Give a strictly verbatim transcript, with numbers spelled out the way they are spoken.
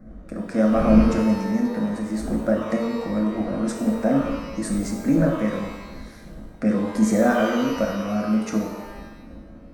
Creo que han bajado mucho el rendimiento, no sé si es culpa del técnico o de los jugadores como tal y su disciplina, pero, pero quisiera dejarlo para no dar mucho